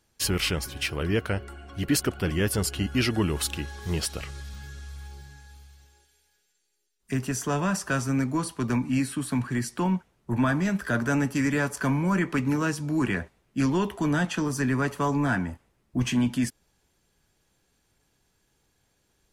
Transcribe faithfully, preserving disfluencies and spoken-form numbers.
в совершенстве человека епископ Тольяттинский и Жигулевский Нестор. Эти слова сказаны Господом Иисусом Христом в момент, когда на Тивериадском море поднялась буря, и лодку начало заливать волнами. Ученики